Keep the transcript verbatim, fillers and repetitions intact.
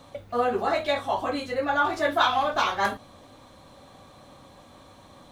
เออหรือว่าให้แกขอเขาดีจะได้มาเล่าให้ฉันฟังว่ามันต่างกัน